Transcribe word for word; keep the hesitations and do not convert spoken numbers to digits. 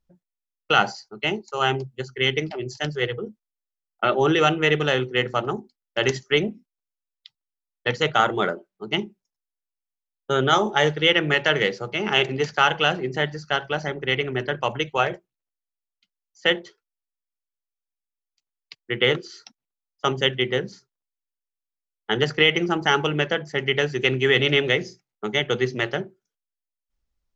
class. Okay, so I'm just creating some instance variable. Uh, only one variable I will create for now, that is string, let's say car model. Okay, so now I'll create a method, guys. Okay, I in this car class, inside this car class, I'm creating a method public void set details, some set details. I'm just creating some sample method set details. You can give any name, guys, okay, to this method.